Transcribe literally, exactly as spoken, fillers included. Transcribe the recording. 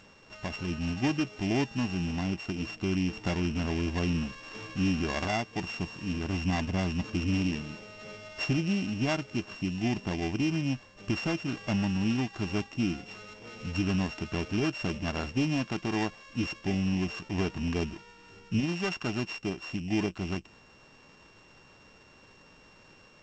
В последние годы плотно занимается историей Второй мировой войны, ее ракурсов и разнообразных измерений. Среди ярких фигур того времени писатель Эммануил Казакевич, девяносто пять лет со дня рождения которого исполнилось в этом году. Нельзя сказать, что фигура Казакевича